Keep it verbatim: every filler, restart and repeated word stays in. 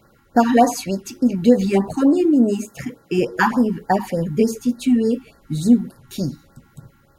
Par la suite, il devient Premier ministre et arrive à faire destituer Zhu Qi.